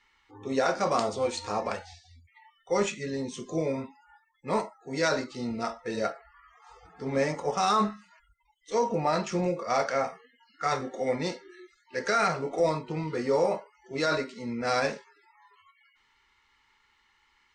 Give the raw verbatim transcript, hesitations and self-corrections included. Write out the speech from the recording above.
Tuyaka so stabai. Coach ilin sukung, no, kuyalikin na peya. Tumeng koham, so kuman chumuk aka, ka lukoni, leka lukon tumbeyo, kuyalikin nai.